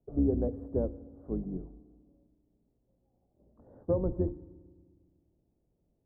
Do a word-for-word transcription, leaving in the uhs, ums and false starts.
be a next step for you. Romans six